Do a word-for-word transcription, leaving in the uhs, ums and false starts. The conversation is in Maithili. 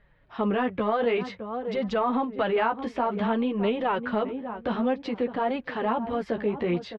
हमरा डर अछि जे जँ हम पर्याप्त सावधानी नहि राखब तऽ हमर चित्रकारी खराब भऽ सकैत अछि।